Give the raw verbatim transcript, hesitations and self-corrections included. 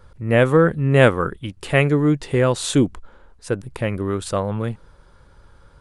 Never, never eat kangaroo tail soup, said the kangaroo solemnly.